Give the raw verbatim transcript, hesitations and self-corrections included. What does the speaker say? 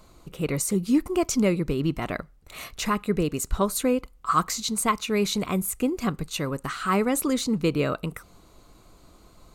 indicators so you can get to know your baby better. Track your baby's pulse rate, oxygen saturation, and skin temperature with the high-resolution video and